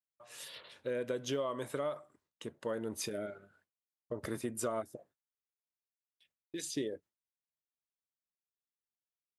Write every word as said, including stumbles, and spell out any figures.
ehm, da geometra, che poi non si è concretizzata. Sì, sì.